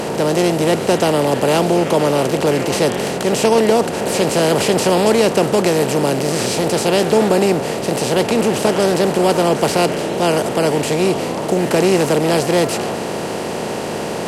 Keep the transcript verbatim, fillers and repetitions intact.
de manera indirecta tant en el preàmbul com en l'article vint-i-set. I en segon lloc, sense, sense memòria tampoc hi ha drets humans, sense saber d'on venim, sense saber quins obstacles ens hem trobat en el passat per, per aconseguir conquerir determinats drets